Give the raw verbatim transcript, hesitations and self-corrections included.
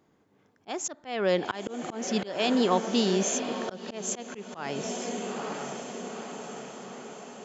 As a parent, I don't consider any of these a sacrifice.